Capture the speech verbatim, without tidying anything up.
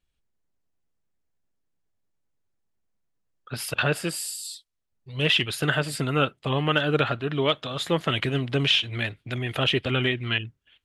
بس حاسس ماشي، بس انا حاسس ان انا طالما انا قادر احدد له وقت اصلا، فانا كده ده مش ادمان، ده ما ينفعش يتقال عليه ادمان.